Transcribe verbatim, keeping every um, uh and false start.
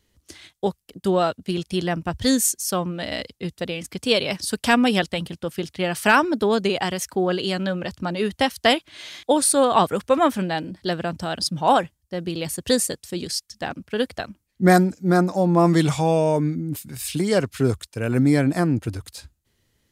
och då vill tillämpa pris som eh, utvärderingskriterie, så kan man helt enkelt då filtrera fram då det R S K eller E-numret man är ute efter, och så avropar man från den leverantören som har det billigaste priset för just den produkten. Men, men om man vill ha fler produkter eller mer än en produkt?